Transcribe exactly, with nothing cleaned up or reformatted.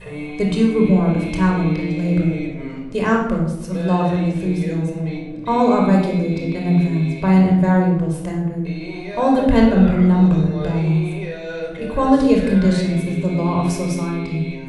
the due reward of talent and labor, the outbursts of love and enthusiasm, all are regulated in advance by an invariable standard, all dependent on number and balance. Equality of conditions is the law of society.